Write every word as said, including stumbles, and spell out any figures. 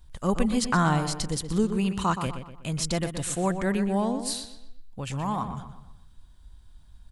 To open his eyes to this blue-green pocket instead of to four dirty walls was wrong.